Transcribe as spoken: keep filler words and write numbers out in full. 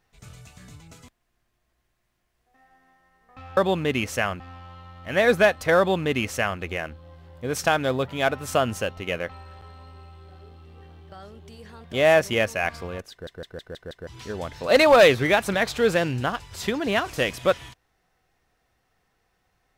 Terrible MIDI sound. And there's that terrible MIDI sound again. And this time they're looking out at the sunset together. Yes, yes, Axel, it's great, great, great, great, great, great. You're wonderful. Anyways, we got some extras and not too many outtakes, but